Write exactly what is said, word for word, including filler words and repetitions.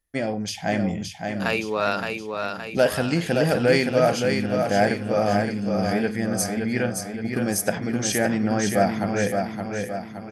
او مش حامي مش حامي ايوه ايوه لا خليه خليها قليل بقى، عشان انت عارف بقى العيله فيها ناس كبيره ممكن ما يستحملوش يعني ان هو يبقى حراق.